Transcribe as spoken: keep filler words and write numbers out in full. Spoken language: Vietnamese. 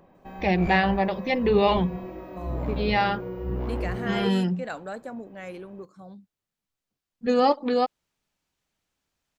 Kèm vàng và động thiên đường. Ồ. Thì uh, đi cả hai um, cái động đó trong một ngày luôn được không? Được, được.